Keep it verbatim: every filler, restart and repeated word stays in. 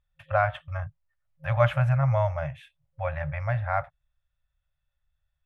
prático, né? Eu gosto de fazer na mão, mas, pô, ele é bem mais rápido.